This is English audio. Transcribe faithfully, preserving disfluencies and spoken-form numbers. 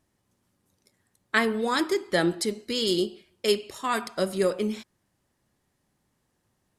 I wanted them to be a part of your inheritance.